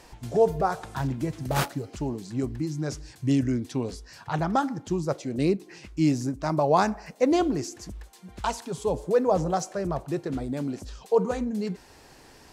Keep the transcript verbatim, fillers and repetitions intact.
Go back and get back your tools, your business building tools. And among the tools that you need is, number one, a name list. Ask yourself, when was the last time I updated my name list? Or do I need